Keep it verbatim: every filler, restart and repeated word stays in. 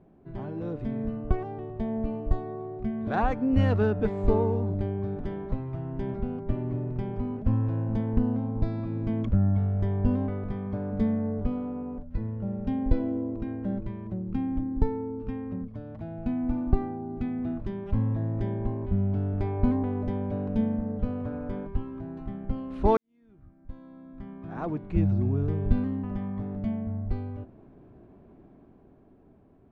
I love you like never before. For you, I would give the world.